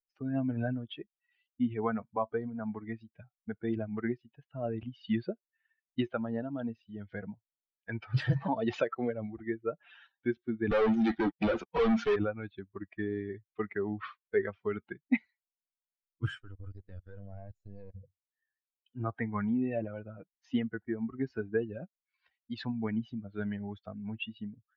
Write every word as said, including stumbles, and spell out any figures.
Fue hambre en la noche y dije, bueno, voy a pedirme una hamburguesita. Me pedí la hamburguesita, estaba deliciosa y esta mañana amanecí enfermo. Entonces no vayas a comer hamburguesa después de la, yo creo que las once de la noche porque, porque uff, pega fuerte. Uy, pero ¿por qué te enfermaste? No tengo ni idea, la verdad. Siempre pido hamburguesas de allá y son buenísimas, a mí me gustan muchísimo.